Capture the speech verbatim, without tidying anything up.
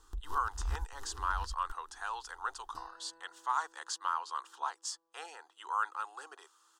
You earn ten x miles on hotels and rental cars, and five x miles on flights, and you earn unlimited